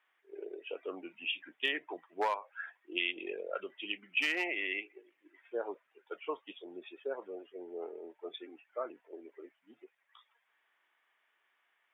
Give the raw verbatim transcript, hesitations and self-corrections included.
euh, un certain nombre de difficultés pour pouvoir et, euh, adopter les budgets et faire tas de choses qui sont nécessaires dans un, un conseil municipal et pour une collectivité.